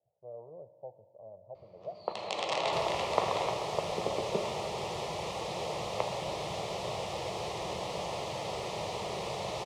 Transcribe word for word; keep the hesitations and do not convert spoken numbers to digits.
So we're really focused on helping the rest.